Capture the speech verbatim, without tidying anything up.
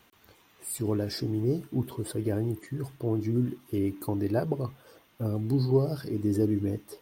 Sur la cheminée, outre sa garniture, pendules et candélabres, un bougeoir et des allumettes.